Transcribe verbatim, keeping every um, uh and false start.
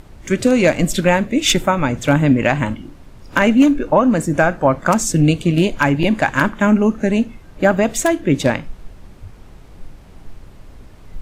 Twitter या Instagram पे शिफा माइत्रा है मेरा हैंडल। आईवीएम पे और मजेदार पॉडकास्ट सुनने के लिए आईवीएम का ऐप डाउनलोड करें या वेबसाइट पे जाएं।